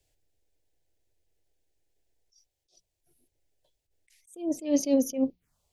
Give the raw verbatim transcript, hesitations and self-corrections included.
سيو سيو سيو سيو.